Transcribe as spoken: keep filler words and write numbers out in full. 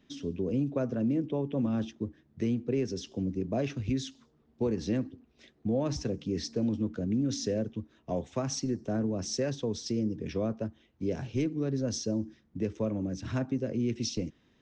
do enquadramento automático de empresas como de baixo risco, por exemplo, mostra que estamos no caminho certo ao facilitar o acesso ao C N P J e a regularização de forma mais rápida e eficiente.